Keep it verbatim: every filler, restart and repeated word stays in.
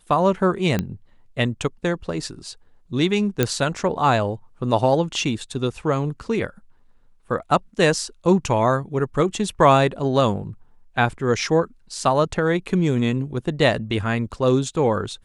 followed her in and took their places, leaving the central aisle from the Hall of Chiefs to the throne clear. For up this Otar would approach his bride alone, after a short solitary communion with the dead behind closed doors,